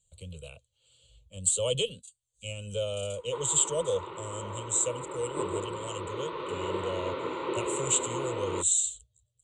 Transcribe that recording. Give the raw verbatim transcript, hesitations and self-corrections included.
into that. And so I didn't. And uh, it was a struggle. Um, he was seventh grader, and he didn't want to do it. And uh, that first year was